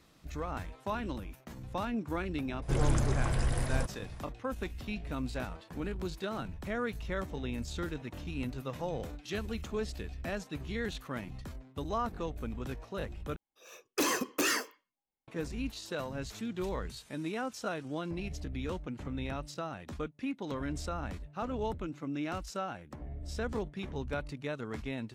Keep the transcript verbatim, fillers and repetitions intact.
Dry. Finally, fine grinding out the tea pad. That's it. A perfect key comes out. When it was done, Harry carefully inserted the key into the hole, gently twisted. As the gears cranked, the lock opened with a click, but because each cell has two doors, and the outside one needs to be opened from the outside. But people are inside. How to open from the outside? Several people got together again to